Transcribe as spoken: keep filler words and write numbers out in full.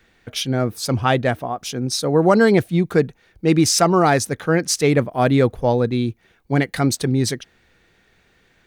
of some high-def options. So we're wondering if you could maybe summarize the current state of audio quality when it comes to music.